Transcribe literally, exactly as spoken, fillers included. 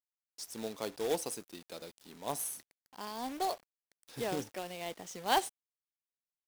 質問回答をさせていただきます。アンドよろしくお願いいたします。